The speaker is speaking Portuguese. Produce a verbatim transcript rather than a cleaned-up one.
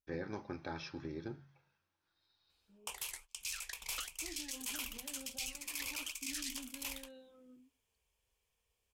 inverno ou quando está a chover. Pois é, eu vou ver, eu realmente não gosto muito de.